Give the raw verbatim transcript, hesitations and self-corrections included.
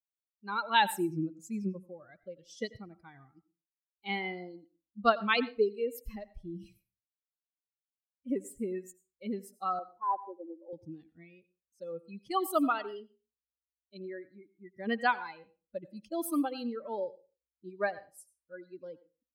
Not last season, but the season before. I played a shit ton of Chiron. And but my biggest pet peeve is his his uh, passive and his ultimate, right? So if you kill somebody and you're, you're you're gonna die, but if you kill somebody in your ult, you res or you like